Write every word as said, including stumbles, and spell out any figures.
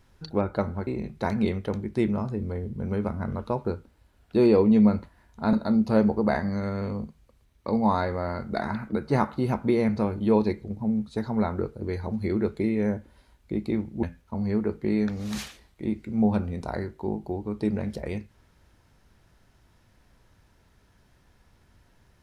và cần phải trải nghiệm trong cái team đó thì mình mình mới vận hành nó tốt được. Ví dụ như mình anh anh thuê một cái bạn ở ngoài và đã, đã chỉ học chỉ học pê em thôi, vô thì cũng không sẽ không làm được, tại vì không hiểu được cái cái cái không hiểu được cái cái, cái mô hình hiện tại của của của team đang chạy ấy.